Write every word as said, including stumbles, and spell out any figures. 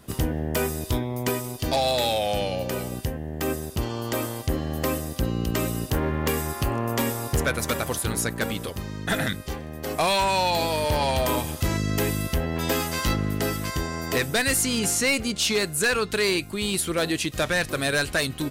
Oh. Aspetta, aspetta, forse non si è capito. Oh. Ebbene sì, sedici e zero tre qui su Radio Città Aperta, ma in realtà in